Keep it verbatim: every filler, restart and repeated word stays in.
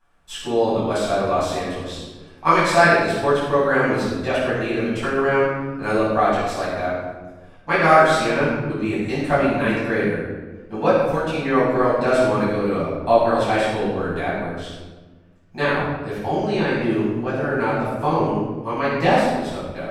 school on the west side of Los Angeles. I'm excited. The sports program was in desperate need of a turnaround, and I love projects like that. My daughter Sienna would be an incoming ninth grader, and what fourteen-year-old girl doesn't want to go to an all-girls high school where her dad works? Now, if only I knew whether or not the phone on my desk was hooked up.